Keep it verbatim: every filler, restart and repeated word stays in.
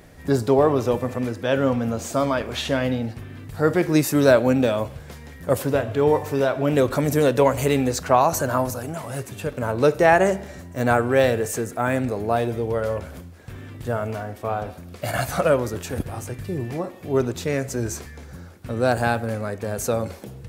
This door was open from this bedroom and the sunlight was shining perfectly through that window, or through that door, through that window, coming through that door and hitting this cross. And I was like, no, it's a trip. And I looked at it and I read, it says, I am the light of the world, John nine five. And I thought it was a trip. I was like, dude, what were the chances of that happening like that? So